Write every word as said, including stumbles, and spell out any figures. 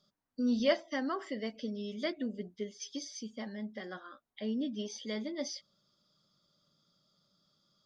Nga-t tamawt d akken yella-d ubeddel seg-s si tama n talɣa, ayen i d-yeslalen asefk.